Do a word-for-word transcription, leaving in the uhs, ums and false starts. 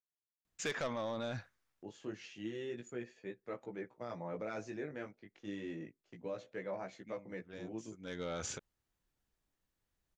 Seca a mão, né? O sushi, ele foi feito pra comer com a mão. É o brasileiro mesmo que, que, que gosta de pegar o hashi pra comer Inventa esse tudo. negócio.